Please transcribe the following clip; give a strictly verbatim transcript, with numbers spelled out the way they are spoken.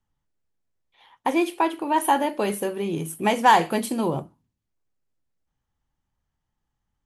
A gente pode conversar depois sobre isso. Mas vai, continua.